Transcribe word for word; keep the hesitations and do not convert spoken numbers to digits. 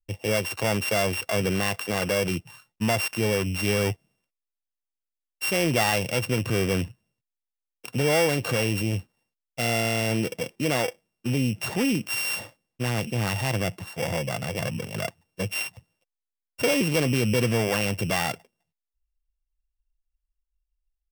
They like to call themselves are the Max Nardoti Muscular Jew. Same guy, it's been proven. They all went crazy. And, you know, the tweets, now, you know, I had it up before, hold on, I gotta bring it up. It's, today's gonna be a bit of a rant about